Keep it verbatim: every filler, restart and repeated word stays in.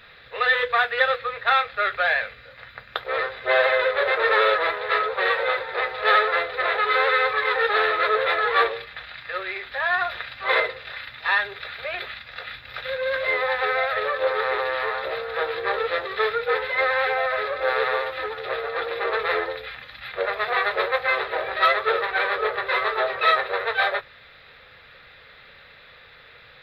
Played by the Edison Concert Band. Louisa and Smith.